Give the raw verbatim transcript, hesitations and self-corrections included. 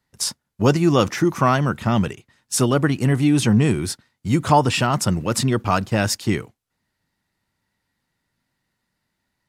Whether you love true crime or comedy, celebrity interviews or news, you call the shots on what's in your podcast queue.